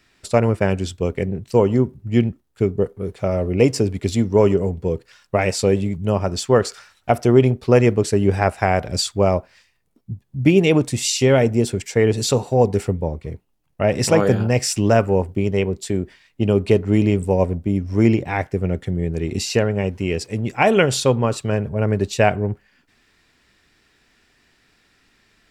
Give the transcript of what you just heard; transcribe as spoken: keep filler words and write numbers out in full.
starting with Andrew's book. And Thor, you you could uh, relate to this because you wrote your own book, right? So you know how this works. After reading plenty of books that you have had as well, being able to share ideas with traders is a whole different ballgame, right? It's like oh, yeah. the next level of being able to, you know, get really involved and be really active in our community is sharing ideas. And I learned so much, man, when I'm in the chat room.